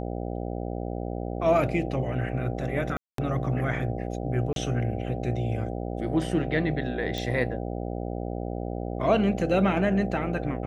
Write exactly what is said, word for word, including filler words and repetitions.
اه اكيد طبعا، احنا الترقيات عندنا رقم واحد، بيبصوا للحته دي يعني. بيبصوا لجانب ال- الشهاده. اه ان انت ده معناه ان انت عندك